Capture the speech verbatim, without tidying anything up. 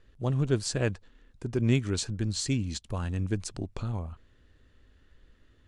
one would have said that the negress had been seized by an invincible power.